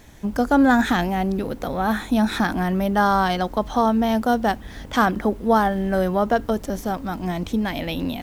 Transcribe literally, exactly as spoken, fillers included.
ก็กำลังหางานอยู่แต่ว่ายังหางานไม่ได้แล้วก็พ่อแม่ก็แบบถามทุกวันเลยว่าแบบเออจะสมัครงานที่ไหนอะไรเงี้ย